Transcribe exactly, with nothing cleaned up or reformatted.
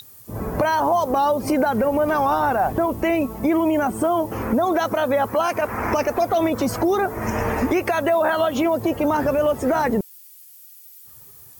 Para roubar o cidadão Manauara. Não tem iluminação, não dá para ver a placa, placa totalmente escura. E cadê o reloginho aqui que marca a velocidade?